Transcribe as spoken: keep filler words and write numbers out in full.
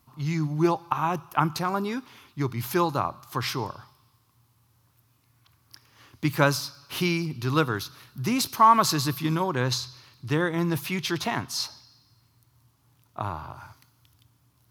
You will, I, I'm telling you, you'll be filled up for sure. Because he delivers. These promises, if you notice, they're in the future tense. Uh,